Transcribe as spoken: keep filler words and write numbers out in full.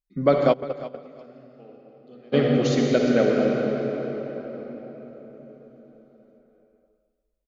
Va caure abatut en un pou d'on era impossible treure'l.